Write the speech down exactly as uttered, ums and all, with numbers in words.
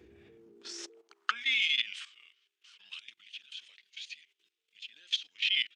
قليل في المغرب اللي تينافسوا في هذا الستيل، اللي تينافسوا ماشي